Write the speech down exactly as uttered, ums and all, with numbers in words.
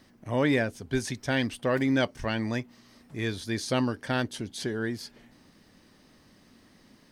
Oh, yeah, it's a busy time starting up finally is the summer concert series.